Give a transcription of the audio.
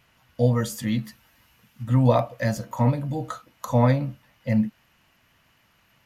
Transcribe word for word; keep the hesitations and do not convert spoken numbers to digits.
Overstreet grew up as a comic book, coin, and